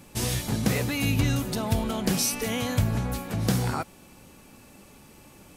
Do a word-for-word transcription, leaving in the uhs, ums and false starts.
Maybe you don't understand.